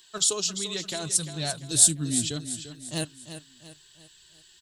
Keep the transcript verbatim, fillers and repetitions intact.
our social media accounts simply at The Super View Show. And, and, and